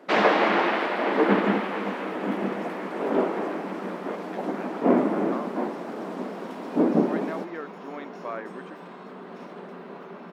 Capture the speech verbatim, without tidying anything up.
Right now we are joined by Richard